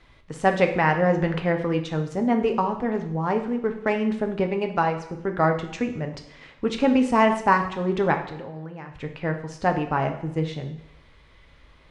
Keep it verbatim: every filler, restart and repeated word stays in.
The subject matter has been carefully chosen, and the author has wisely refrained from giving advice with regard to treatment, which can be satisfactorily directed only after careful study by a physician.